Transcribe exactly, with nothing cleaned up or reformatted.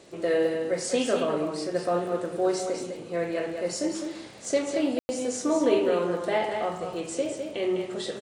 the receiver volume, so the volume of the voice that you can hear in the other person, simply use the small lever on the back of the headset and push it